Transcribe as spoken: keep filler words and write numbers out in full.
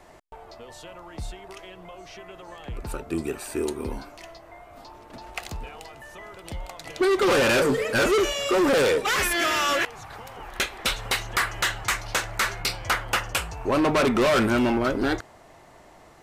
They'll send a receiver in motion to the right. If I do get a field goal. Now on third and long. Man, go ahead, Evan. Evan, go ahead. Let's go. Wasn't nobody guarding him. I'm like, man.